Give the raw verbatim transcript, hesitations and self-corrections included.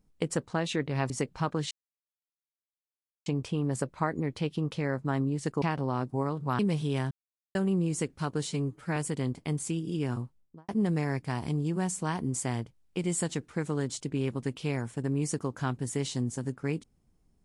It's a pleasure to have the music publishing team as a partner taking care of my musical catalog worldwide. Mejia, Sony Music Publishing President and C E O, Latin America and U S Latin said, "It is such a privilege to be able to care for the musical compositions of the great